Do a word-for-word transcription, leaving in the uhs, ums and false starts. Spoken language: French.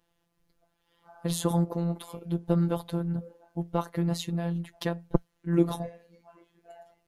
Elle se rencontre de Pemberton au parc national du Cap Le Grand.